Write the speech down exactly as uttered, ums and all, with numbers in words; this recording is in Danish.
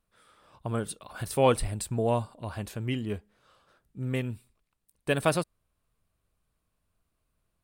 om hans, om hans forhold til hans mor og hans familie, men den er faktisk også